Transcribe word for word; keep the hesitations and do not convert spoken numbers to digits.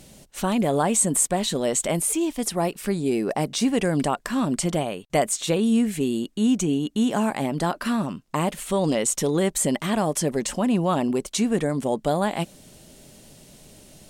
Find a licensed specialist and see if it's right for you at Juvederm dot com today. That's J U V E D E R M dot com. Add fullness to lips in adults over twenty-one with Juvederm Volbella.